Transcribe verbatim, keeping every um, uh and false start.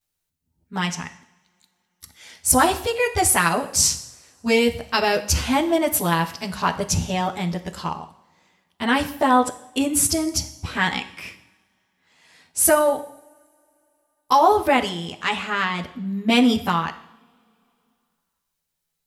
My time. So I figured this out with about ten minutes left and caught the tail end of the call. And I felt instant panic. So already I had many thoughts